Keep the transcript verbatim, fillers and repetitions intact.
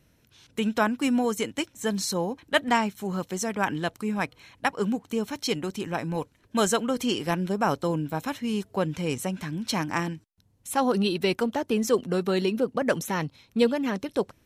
Tính toán quy mô diện tích, dân số, đất đai phù hợp với giai đoạn lập quy hoạch, đáp ứng mục tiêu phát triển đô thị loại một, mở rộng đô thị gắn với bảo tồn và phát huy quần thể danh thắng Tràng An. Sau hội nghị về công tác tín dụng đối với lĩnh vực bất động sản, nhiều ngân hàng tiếp tục